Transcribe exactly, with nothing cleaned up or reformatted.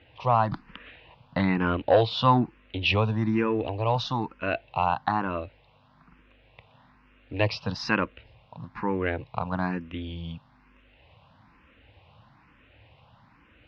subscribe, and um, also enjoy the video. I'm gonna also uh, uh, add a next to the setup of the program. I'm gonna add the